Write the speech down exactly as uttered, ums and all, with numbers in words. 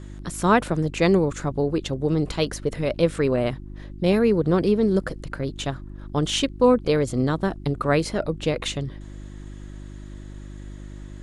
Aside from the general trouble which a woman takes with her everywhere, Mary would not even look at the creature. On shipboard there is another and greater objection.